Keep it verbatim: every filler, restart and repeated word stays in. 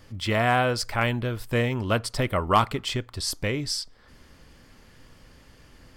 jazz kind of thing. Let's take a rocket ship to space.